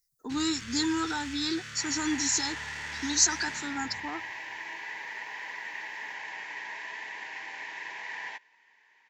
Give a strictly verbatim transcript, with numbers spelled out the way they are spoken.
rue d'Émeraville, soixante-dix-sept mille cent quatre-vingt-trois.